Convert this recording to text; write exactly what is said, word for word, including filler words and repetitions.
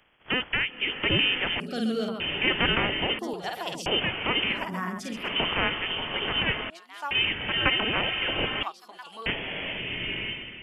Cơn mưa, phủ đã phải chịu hạn hán trên sau hoặc không có mưa.